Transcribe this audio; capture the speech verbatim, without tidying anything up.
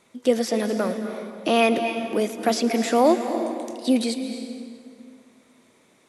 give us another bone. And with pressing control, you just